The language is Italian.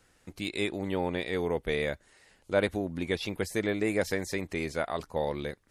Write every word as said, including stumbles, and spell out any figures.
e Unione Europea. La Repubblica, cinque Stelle e Lega senza intesa al Colle.